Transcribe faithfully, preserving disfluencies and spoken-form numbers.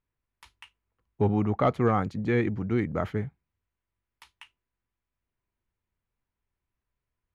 Òbùdó Cattle Ranch jẹ́ ibùdó ìgbafẹ́.